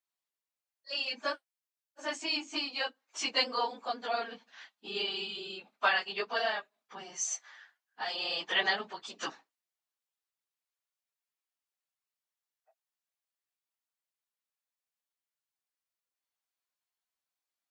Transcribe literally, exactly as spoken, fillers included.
Y entonces sí, sí, yo sí tengo un control y para que yo pueda, pues, eh, entrenar un poquito.